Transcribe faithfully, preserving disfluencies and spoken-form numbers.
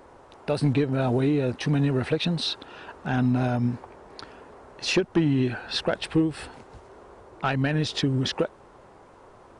doesn't give away uh, too many reflections, and um, it should be scratch proof. I managed to scratch